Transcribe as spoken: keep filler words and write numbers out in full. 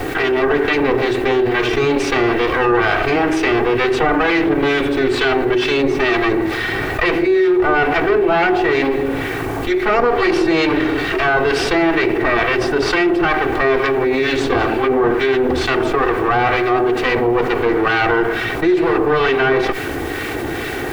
and everything that has been machine sanded or uh, hand sanded, and so I'm ready to move to some machine sanding. If you uh, have been watching, you've probably seen uh, this sanding pad. It's the same type of pad that we use uh, when we're doing some sort of routing on the table with a big router. These work really nice.